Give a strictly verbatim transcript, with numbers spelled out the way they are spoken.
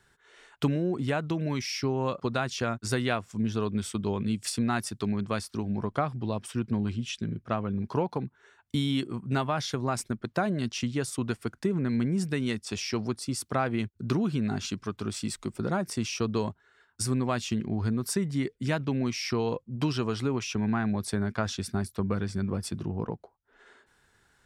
Тому я думаю, що подача заяв в Міжнародний суд ООН і в сімнадцятому і двадцять другому роках була абсолютно логічним і правильним кроком. І на ваше власне питання, чи є суд ефективним, мені здається, що в оцій справі другій нашій проти Російської Федерації щодо звинувачень у геноциді, я думаю, що дуже важливо, що ми маємо цей наказ шістнадцятого березня двадцять другого року.